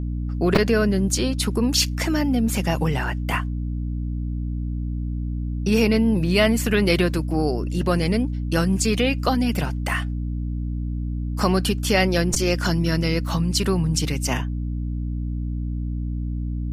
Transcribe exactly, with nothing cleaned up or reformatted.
오래되었는지 조금 시큼한 냄새가 올라왔다. 이해는 미안수를 내려두고 이번에는 연지를 꺼내 들었다. 거무튀튀한 연지의 겉면을 검지로 문지르자